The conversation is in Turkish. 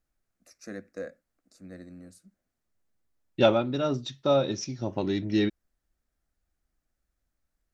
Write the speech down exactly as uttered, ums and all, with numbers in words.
Türkçe rapte kimleri dinliyorsun? Ya ben birazcık daha eski kafalıyım diye